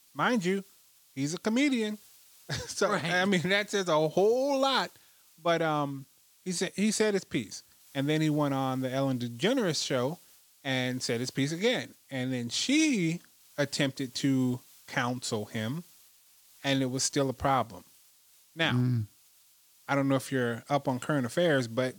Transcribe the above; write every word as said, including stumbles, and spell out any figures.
Mind you, he's a comedian. So, right. I mean, that says a whole lot. But um, he said he said his piece. And then he went on the Ellen DeGeneres show and said his piece again. And then she attempted to counsel him, and it was still a problem. Now, mm. I don't know if you're up on current affairs, but